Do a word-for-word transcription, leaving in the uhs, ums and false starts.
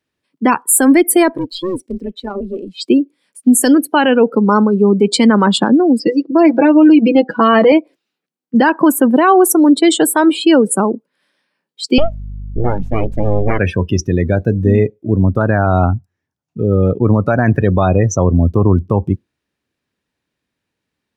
Da, să înveți să-i apreciezi pentru ce au ei, știi? Să nu-ți pară rău că, mamă, eu de ce n-am așa? Nu, să zic, băi, bravo lui, bine că are. Dacă o să vreau, o să muncesc și o să am și eu, sau, știi? Da, iarăși o chestie legată de următoarea, uh, următoarea întrebare sau următorul topic.